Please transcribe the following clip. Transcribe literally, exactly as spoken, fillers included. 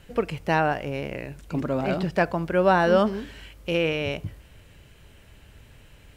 porque estaba eh, comprobado. Esto está comprobado. Uh-huh. eh,